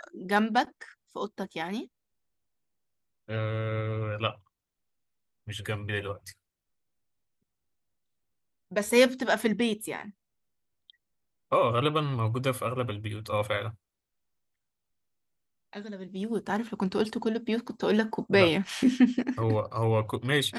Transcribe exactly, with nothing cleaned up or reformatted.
جنبك في اوضتك يعني؟ أه لا، مش جنبي دلوقتي. بس هي بتبقى في البيت يعني؟ اه غالبا موجودة في أغلب البيوت، اه فعلا. اغلب البيوت؟ عارف لو كنت قلت كل البيوت كنت اقول لك لا، كوباية. هو هو كو... ماشي،